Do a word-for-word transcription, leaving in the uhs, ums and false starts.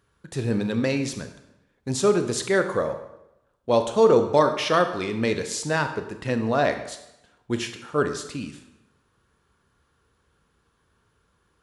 looked at him in amazement, and so did the Scarecrow, while Toto barked sharply and made a snap at the ten legs, which hurt his teeth.